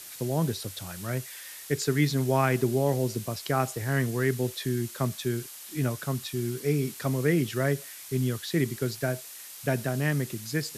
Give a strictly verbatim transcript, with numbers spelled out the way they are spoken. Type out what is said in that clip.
the longest of time, right? It's the reason why the Warhols, the Basquiat's, the Haring were able to come to, you know, come to a come of age, right, in New York City, because that that dynamic existed.